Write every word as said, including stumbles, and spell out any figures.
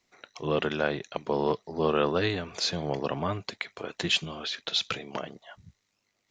Лорелей або Лорелея - символ романтики, поетичного світосприймання